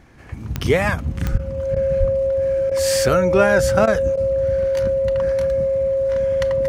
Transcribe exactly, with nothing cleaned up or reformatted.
Gap. Sunglass Hut.